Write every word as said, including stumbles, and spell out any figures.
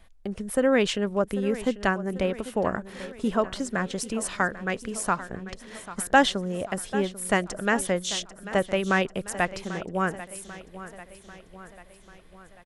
In consideration of what the youth had done the day before, he hoped His Majesty's heart might be softened, especially as he had sent a message that they might expect him at once.